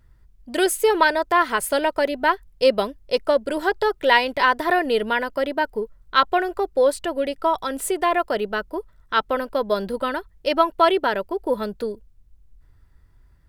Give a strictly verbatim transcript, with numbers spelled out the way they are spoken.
ଦୃଶ୍ୟମାନତା ହାସଲ କରିବା ଏବଂ ଏକ ବୃହତ କ୍ଲାଏଣ୍ଟ ଆଧାର ନିର୍ମାଣ କରିବାକୁ ଆପଣଙ୍କ ପୋଷ୍ଟଗୁଡ଼ିକ ଅଂଶୀଦାର କରିବାକୁ ଆପଣଙ୍କ ବନ୍ଧୁଗଣ ଏବଂ ପରିବାରକୁ କୁହନ୍ତୁ ।